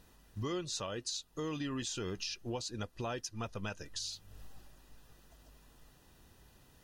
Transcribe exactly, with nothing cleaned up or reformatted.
Burnside's early research was in applied mathematics.